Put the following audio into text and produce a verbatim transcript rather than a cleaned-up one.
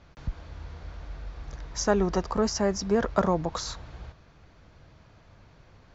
салют открой сайт сбер робокс